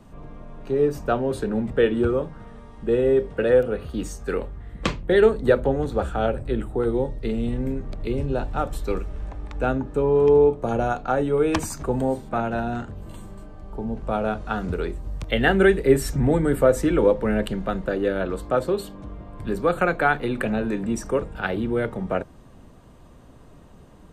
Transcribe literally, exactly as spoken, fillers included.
que estamos en un periodo de preregistro, pero ya podemos bajar el juego en, en la App Store, tanto para iOS como para, como para Android. En Android es muy muy fácil, lo voy a poner aquí en pantalla los pasos. Les voy a dejar acá el canal del Discord, ahí voy a compartir